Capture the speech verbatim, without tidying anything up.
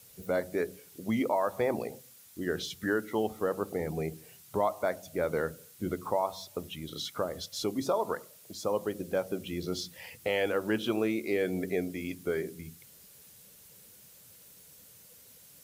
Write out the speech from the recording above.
The fact that we are family. We are spiritual, forever family, brought back together through the cross of Jesus Christ. So we celebrate. We celebrate the death of Jesus. And originally in, in the, the, the